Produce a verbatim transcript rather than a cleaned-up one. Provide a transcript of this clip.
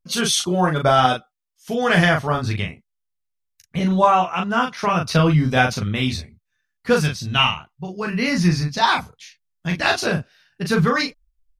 are scoring about four and a half runs a game. And while I'm not trying to tell you that's amazing, because it's not, but what it is is it's average. Like that's a it's a very